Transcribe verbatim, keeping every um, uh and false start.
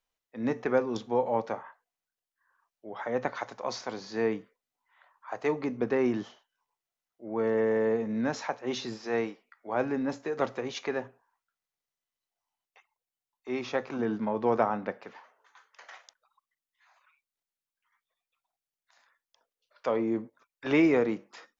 النت بقاله اسبوع قاطع، وحياتك هتتأثر ازاي؟ هتوجد بدايل؟ والناس هتعيش ازاي؟ وهل الناس تقدر تعيش كده؟ ايه شكل الموضوع ده عندك كده؟ طيب، ليه يا ريت؟